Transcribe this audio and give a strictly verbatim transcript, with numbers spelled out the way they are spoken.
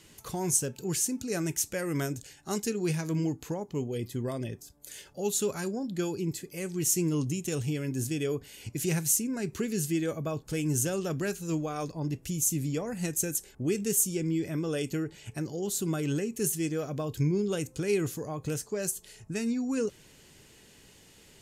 concept or simply an experiment until we have a more proper way to run it. Also, I won't go into every single detail here in this video. If you have seen my previous video about playing Zelda Breath of the Wild on the P C V R headsets with the C M U emulator, and also my latest video about Moonlight Player for Oculus Quest, then you will